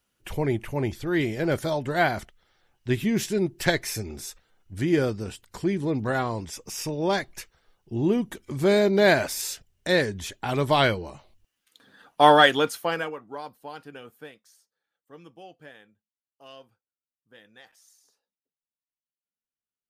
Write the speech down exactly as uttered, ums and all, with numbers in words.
twenty twenty-three N F L Draft, the Houston Texans, via the Cleveland Browns, select Luke Van Ness, edge out of Iowa. All right, let's find out what Rob Fontenot thinks from the bullpen of Van Ness.